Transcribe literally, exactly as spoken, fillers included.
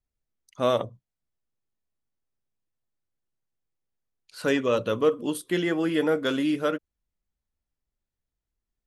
हाँ सही बात है, पर उसके लिए वही है ना, गली हर